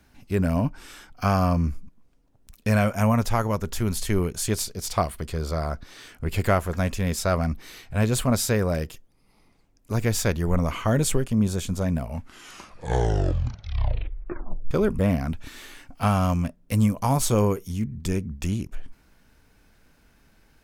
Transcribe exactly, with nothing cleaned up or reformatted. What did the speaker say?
you know? Um, and I, I want to talk about the tunes too. See, it's it's tough because uh, we kick off with nineteen eighty-seven, and I just want to say, like, like I said, you're one of the hardest working musicians I know. Um, killer band, um, and you also you dig deep.